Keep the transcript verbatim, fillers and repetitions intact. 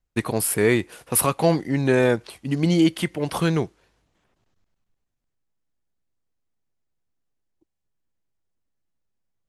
des conseils. Ça sera comme une, euh, une mini-équipe entre nous.